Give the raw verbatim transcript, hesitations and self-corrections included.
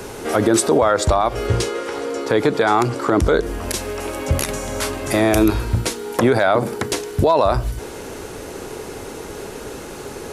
against the wire stop, take it down, crimp it, and you have, voila,